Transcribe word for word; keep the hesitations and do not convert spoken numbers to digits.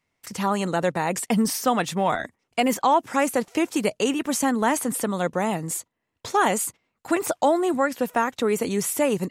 Italian leather bags, and so much more. And is all priced at fifty to eighty percent less than similar brands. Plus, Quince only works with factories that use safe and